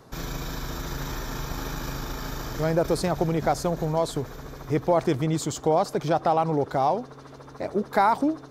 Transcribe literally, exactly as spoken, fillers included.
Eu ainda estou sem a comunicação com o nosso repórter Vinícius Costa, que já está lá no local. É, o carro